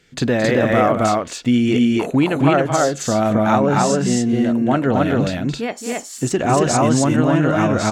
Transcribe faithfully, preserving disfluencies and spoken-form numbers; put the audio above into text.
Today, today about, about the, the Queen, of, Queen Hearts of Hearts from, from Alice, Alice in, in Wonderland. Wonderland. Yes, yes. Is it Alice, Is it Alice in Wonderland, in Wonderland or Alice